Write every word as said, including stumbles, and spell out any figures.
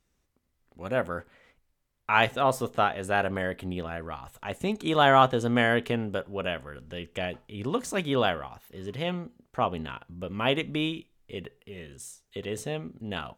whatever. I also thought, is that American Eli Roth? I think Eli Roth is American, but whatever. The guy, he looks like Eli Roth. Is it him? Probably not. But might it be? It is. It is him? No.